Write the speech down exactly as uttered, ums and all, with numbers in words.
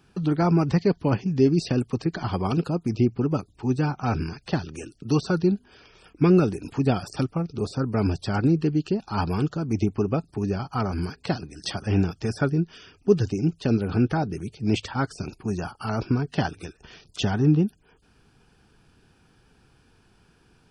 दुर्गा मध्य के पहिल देवी शैलपुत्री का आह्वान का विधि पूर्वक पूजा आराधना किया गेल। दोसर दिन मंगल दिन पूजा स्थल पर दोसर ब्रह्मचारिणी देवी के आह्वान का विधि पूर्वक पूजा आराधना किया गेल छल। अहिना तेसर दिन बुध दिन चंद्रघंटा देवी के निष्ठाक संग पूजा आराधना किया गेल। चारिम दिन